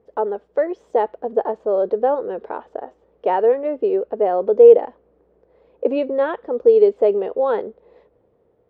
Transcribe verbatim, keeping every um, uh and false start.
on the first step of the S L O development process, gather and review available data. If you've not completed segment one,